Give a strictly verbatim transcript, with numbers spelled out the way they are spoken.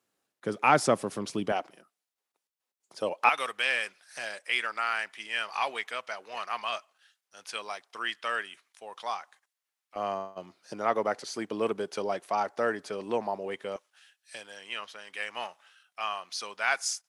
because I suffer from sleep apnea. So I go to bed at eight or nine p.m. I'll wake up at one. I'm up until like three thirty, four o'clock. Um, and then I'll go back to sleep a little bit till like five thirty till little mama wake up. And then, you know what I'm saying, game on. Um, so that's